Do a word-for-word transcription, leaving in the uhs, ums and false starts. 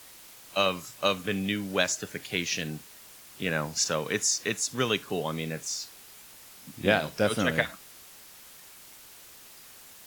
of of the new Westification, you know. So it's it's really cool. I mean, it's yeah, you know, definitely.